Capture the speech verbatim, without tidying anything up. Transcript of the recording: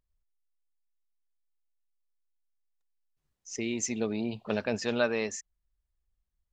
Sí, sí lo vi, con la canción la de